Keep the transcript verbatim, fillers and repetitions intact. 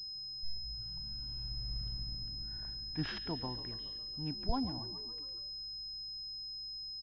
Ты что, балбес, не понял?